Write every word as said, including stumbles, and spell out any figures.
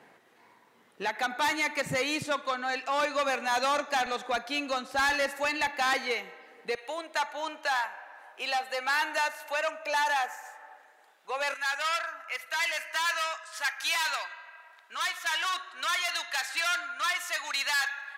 La campaña que se hizo con el hoy gobernador Carlos Joaquín González fue en la calle, de punta a punta, y las demandas fueron claras. Gobernador, está el Estado saqueado. No hay salud, no hay educación, no hay seguridad.